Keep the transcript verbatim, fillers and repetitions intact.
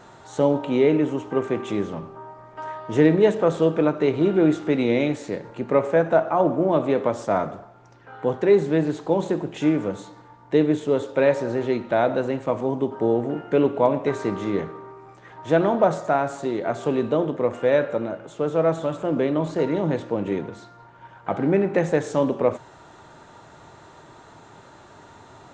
são o que eles os profetizam. Jeremias passou pela terrível experiência que profeta algum havia passado. Por três vezes consecutivas, teve suas preces rejeitadas em favor do povo pelo qual intercedia. Já não bastasse a solidão do profeta, suas orações também não seriam respondidas. A primeira intercessão do profeta